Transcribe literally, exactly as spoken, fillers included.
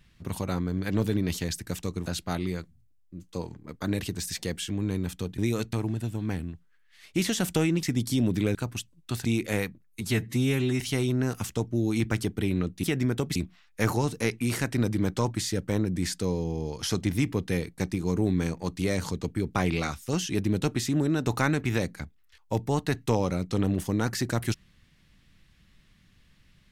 προχωράμε. Ενώ δεν είναι χέστηκα αυτό ακριβώς. Ασπάλεια το επανέρχεται στη σκέψη μου, να είναι αυτό. Δύο θεωρούμε δεδομένο. Ίσως αυτό είναι η δική μου, δηλαδή κάπως το θρή, ε, γιατί η αλήθεια είναι αυτό που είπα και πριν, ότι η αντιμετώπιση. Εγώ ε, είχα την αντιμετώπιση απέναντι στο, στο οτιδήποτε κατηγορούμε ότι έχω το οποίο πάει λάθος. Η αντιμετώπιση μου είναι να το κάνω επί δέκα. Οπότε τώρα το να μου φωνάξει κάποιος